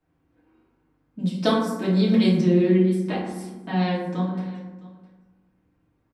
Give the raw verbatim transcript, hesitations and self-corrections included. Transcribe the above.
Du temps disponible et de l'espace. Euh, dans